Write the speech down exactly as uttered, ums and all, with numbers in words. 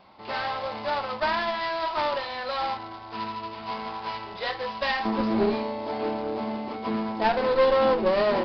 Cows gonna ride all day long, just as fast as we having a little run.